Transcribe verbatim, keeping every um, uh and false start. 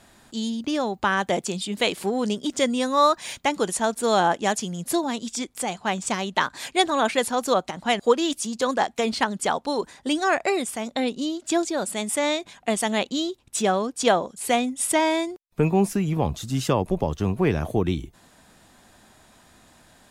一六八的简讯费服务您一整年哦。单股的操作，邀请您做完一支再换下一档，认同老师的操作，赶快火力集中的跟上脚步。零二二三二一九九三三二三二一九九三三。本公司以往之绩效不保证未来获利。